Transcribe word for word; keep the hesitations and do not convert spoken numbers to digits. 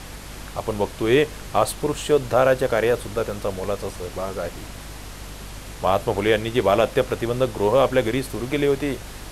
आपण बघतोय अस्पृश्योद्धाराच्या कार्यात सुद्धा त्यांचा मोलाचा सहभाग आहे. महात्मा फुले यांनी जी बालहत्या प्रतिबंधक गृह आपल्या घरी सुरू केली होती